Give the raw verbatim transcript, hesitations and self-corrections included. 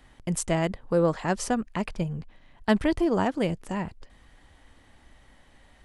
Instead, we will have some acting, and pretty lively at that.